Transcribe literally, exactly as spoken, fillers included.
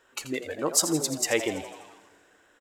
commitment, not something to be taken